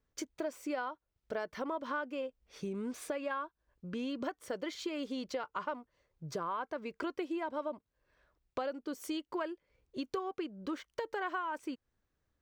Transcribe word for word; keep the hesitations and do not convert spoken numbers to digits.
चित्रस्य प्रथमभागे हिंसया, बीभत्सदृश्यैः च अहं जातविकृतिः अभवम्, परन्तु सीक्वल् इतोपि दुष्टतरः आसीत्।